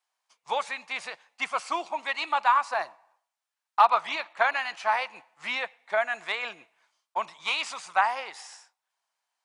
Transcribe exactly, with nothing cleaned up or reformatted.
Wo sind diese? Die Versuchung wird immer da sein. Aber wir können entscheiden, wir können wählen. Und Jesus weiß,